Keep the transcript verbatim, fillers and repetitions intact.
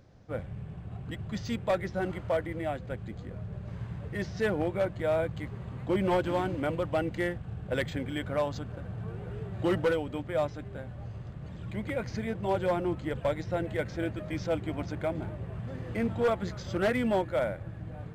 ये किसी पाकिस्तान की पार्टी ने आज तक नहीं किया। इससे होगा क्या कि कोई नौजवान मेंबर बन के इलेक्शन के लिए खड़ा हो सकता है, कोई बड़े उहदों पे आ सकता है, क्योंकि अक्सरियत नौजवानों की है, पाकिस्तान की अक्सरियत तो तीस साल की उम्र से कम है। इनको अब सुनहरी मौका है